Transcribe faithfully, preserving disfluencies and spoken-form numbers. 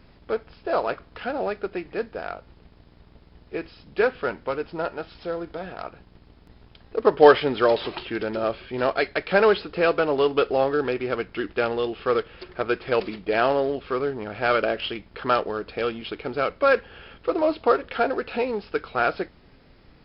But still, I kind of like that they did that. It's different, but it's not necessarily bad. The proportions are also cute enough. You know, I, I kind of wish the tail had been a little bit longer, maybe have it droop down a little further, have the tail be down a little further, you know, have it actually come out where a tail usually comes out. But for the most part, it kind of retains the classic